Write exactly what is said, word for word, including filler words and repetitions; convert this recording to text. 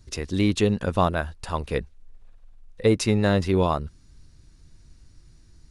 Legion of Honor, Tonkin, eighteen ninety-one.